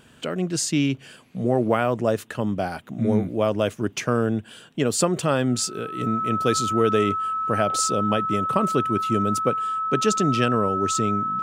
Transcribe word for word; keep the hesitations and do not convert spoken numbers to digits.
starting to see more wildlife come back, more mm. wildlife return, you know, sometimes uh, in, in places where they perhaps uh, might be in conflict with humans, but but just in general, we're seeing